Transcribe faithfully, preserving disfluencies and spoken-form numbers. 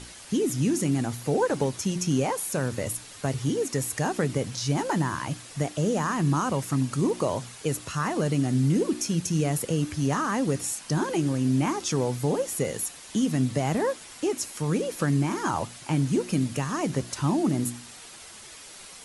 He's using an affordable T T S service, but he's discovered that Gemini, the A I model from Google, is piloting a new T T S A P I with stunningly natural voices. Even better, it's free for now, and you can guide the tone and